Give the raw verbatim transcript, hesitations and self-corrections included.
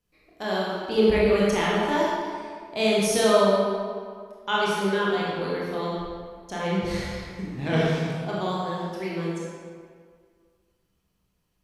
of being pregnant with Tabitha, and so, obviously not, like, a wonderful time of all the three months.